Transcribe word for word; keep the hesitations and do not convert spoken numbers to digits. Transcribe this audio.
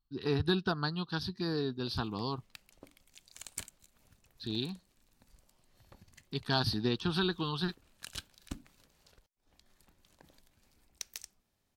Es del tamaño casi que de, de El Salvador. Sí. Es casi. De hecho se le conoce